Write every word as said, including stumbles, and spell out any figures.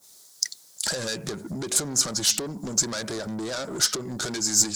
äh, mit fünfundzwanzig Stunden und sie meinte, ja, mehr Stunden könnte sie sich